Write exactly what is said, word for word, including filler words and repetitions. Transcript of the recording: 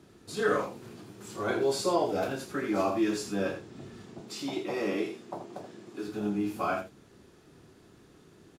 zero. All right, we'll solve that. It's pretty obvious that T A is going to be five